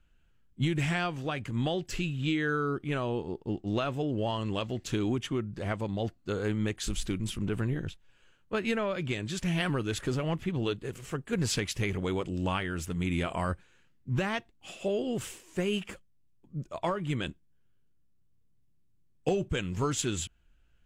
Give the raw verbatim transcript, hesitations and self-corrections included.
You'd have like multi-year, you know, level one, level two, which would have a, multi, a mix of students from different years. But, you know, again, just to hammer this, because I want people to, for goodness sakes, take it away what liars the media are. That whole fake argument, open versus